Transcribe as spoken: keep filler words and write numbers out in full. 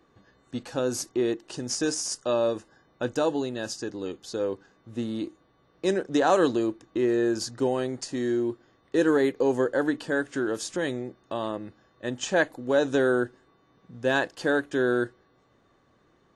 because it consists of a doubly nested loop. So the inner, the outer loop is going to iterate over every character of string um, and check whether that character